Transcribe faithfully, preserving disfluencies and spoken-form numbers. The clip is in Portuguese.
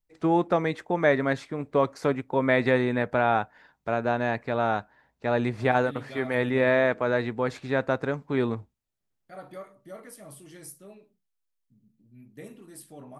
totalmente comédia, mas que um toque só de comédia ali, né, pra, pra dar, né, aquela, aquela aliviada no Aquele filme gás, ali, né? é, pra dar de boa, acho que já tá tranquilo. Cara, pior, pior que assim, ó, a sugestão dentro desse formato.